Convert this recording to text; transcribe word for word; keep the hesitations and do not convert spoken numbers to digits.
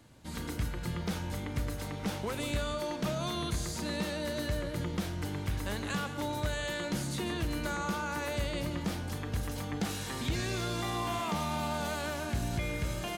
Where the oboes sit and apple lands tonight. You are